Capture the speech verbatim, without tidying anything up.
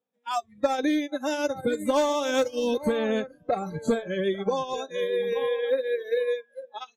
اولین حرف ظاهرات بحث ایوانه